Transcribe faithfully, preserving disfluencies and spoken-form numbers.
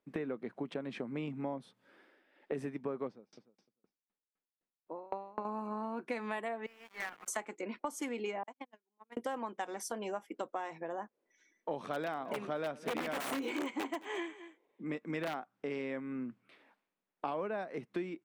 lo que escuchan ellos mismos, ese tipo de cosas. ¡Oh, qué maravilla! O sea, que tienes posibilidades en algún momento de montarle sonido a Fito Páez, ¿verdad? Ojalá, ojalá, sería... Sí. Mirá, eh, ahora estoy